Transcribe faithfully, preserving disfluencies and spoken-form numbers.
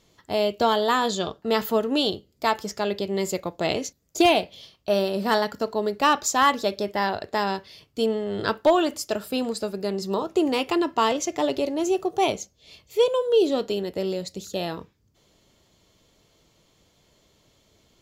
ε, το αλλάζω με αφορμή κάποιες καλοκαιρινές διακοπές και ε, γαλακτοκομικά ψάρια και τα, τα, την απόλυτη στροφή μου στο βιγκανισμό την έκανα πάλι σε καλοκαιρινές διακοπές. Δεν νομίζω ότι είναι τελείως τυχαίο.